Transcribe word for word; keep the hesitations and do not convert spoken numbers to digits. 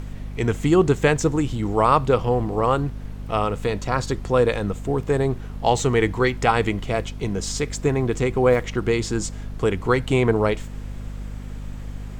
In the field defensively, he robbed a home run uh, on a fantastic play to end the fourth inning. Also made a great diving catch in the sixth inning to take away extra bases. Played a great game in right field.